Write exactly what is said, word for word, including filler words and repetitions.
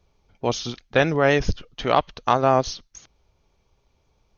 was then raised to Abd Allah's